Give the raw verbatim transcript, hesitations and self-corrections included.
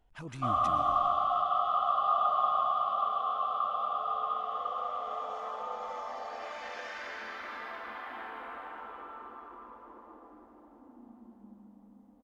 How do you do?